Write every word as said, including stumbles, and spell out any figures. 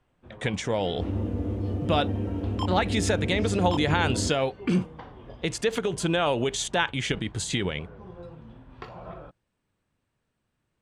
control. But, like you said, the game doesn't hold your hand, so it's difficult to know which stat you should be pursuing.